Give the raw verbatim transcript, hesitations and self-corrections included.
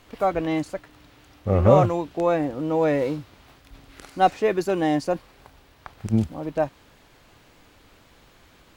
kaganesak. No no koe no ei. Napshe besonesan. Magita.